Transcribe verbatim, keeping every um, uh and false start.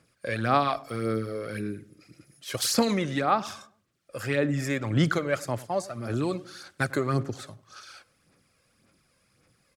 Elle a, euh, elle, sur cent milliards réalisés dans l'e-commerce en France, Amazon n'a que vingt pour cent.